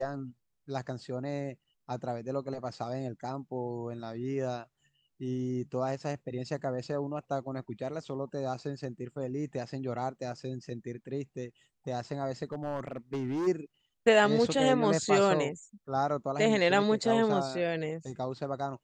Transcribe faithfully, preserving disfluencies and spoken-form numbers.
las canciones a través de lo que le pasaba en el campo, en la vida, y todas esas experiencias que a veces uno hasta con escucharlas solo te hacen sentir feliz, te hacen llorar, te hacen sentir triste, te hacen a veces como re- vivir Te da eso que muchas a ellos les pasó. emociones, Claro, todas las te genera emociones que muchas causa, emociones. que causa el bacano.